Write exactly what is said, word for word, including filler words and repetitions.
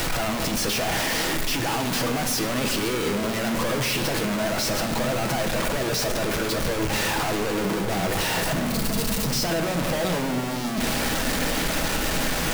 La notizia, cioè ci dà un'informazione che non era ancora uscita, che non era stata ancora data, e per quello è stata ripresa poi a livello globale. Sarebbe un po' un